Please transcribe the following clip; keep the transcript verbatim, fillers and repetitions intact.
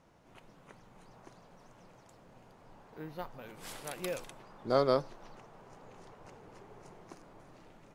Who's that moving? Is that you? No, no.